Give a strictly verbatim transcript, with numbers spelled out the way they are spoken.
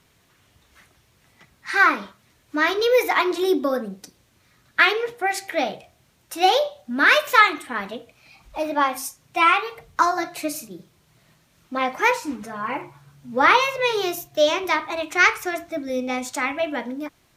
Hi, my name is Anjali Bolinki. I'm in first grade. Today, my science project is about static electricity. My questions are, why does my hand stand up and attract towards the balloon that is started by rubbing it?